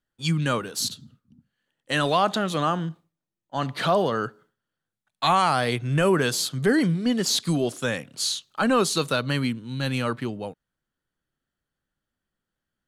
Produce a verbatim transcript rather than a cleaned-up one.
you noticed. And a lot of times when I'm on color, I notice very minuscule things. I notice stuff that maybe many other people won't.